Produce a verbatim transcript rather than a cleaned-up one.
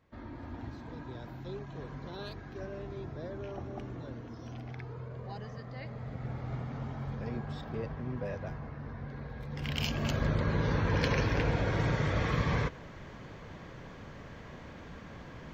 Maybe I think it can't get any better than this. What does it do? Keeps getting better.